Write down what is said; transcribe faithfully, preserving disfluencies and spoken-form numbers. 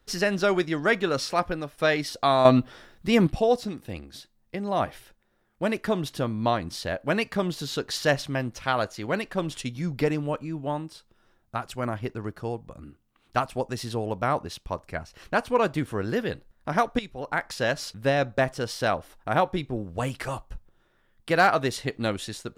This is Enzo with your regular slap in the face on the important things in life. When it comes to mindset, when it comes to success mentality, when it comes to you getting what you want, that's when I hit the record button. That's what this is all about, this podcast. That's what I do for a living. I help people access their better self. I help people wake up. Get out of this hypnosis that